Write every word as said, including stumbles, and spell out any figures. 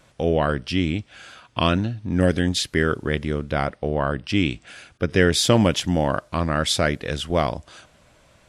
org, on northern spirit radio dot org. But there is so much more on our site as well.